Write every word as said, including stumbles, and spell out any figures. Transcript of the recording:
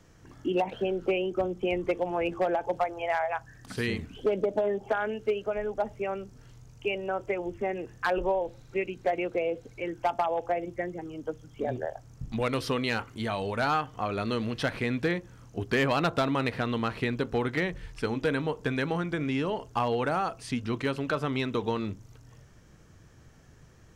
y la gente inconsciente, como dijo la compañera, ¿verdad? Sí. Gente pensante y con educación, que no te usen algo prioritario que es el tapaboca, el distanciamiento social, ¿verdad? Bueno, Sonia, y ahora, hablando de mucha gente, ustedes van a estar manejando más gente porque, según tenemos tenemos entendido, ahora, si yo quiero hacer un casamiento con